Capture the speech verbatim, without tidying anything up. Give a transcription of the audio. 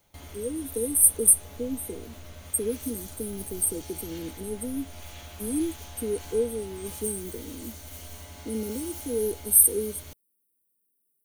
All of this is crucial to reconnecting with your sacred feminine energy and to your overall healing journey. Remember to create a safe